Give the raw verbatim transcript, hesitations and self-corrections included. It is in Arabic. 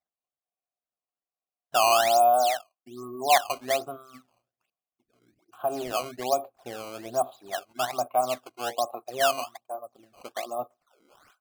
فالواحد لازم يخلي عنده وقت لنفسه، يعني مهما كانت ضغوطات الحياة، مهما كانت الانشغالات